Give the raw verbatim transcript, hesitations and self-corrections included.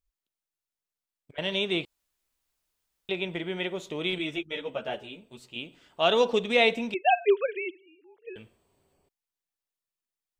मैंने नहीं देखी, लेकिन फिर भी मेरे को स्टोरी बेसिक मेरे को पता थी उसकी। और वो खुद भी आई थिंक किताब के ऊपर भी।